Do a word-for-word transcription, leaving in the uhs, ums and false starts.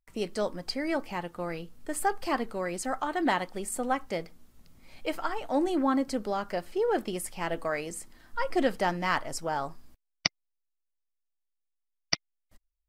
the adult material category, the subcategories are automatically selected. If I only wanted to block a few of these categories, I could have done that as well.